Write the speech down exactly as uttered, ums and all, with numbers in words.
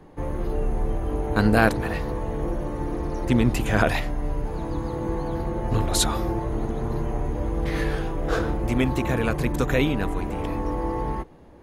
Andarmene. Dimenticare. Non lo so. Dimenticare la triptocaina, vuoi dire?